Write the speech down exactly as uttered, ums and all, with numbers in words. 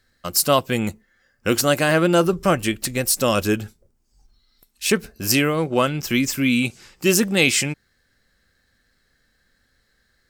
Not stopping. Looks like I have another project to get started. Ship zero one three three, designation